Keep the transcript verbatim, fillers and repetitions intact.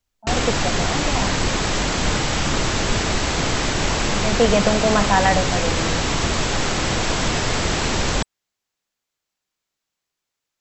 और कुछ करना है क्या? अच्छा ठीक है, तुमको मसाला डोसा दे दूंगी।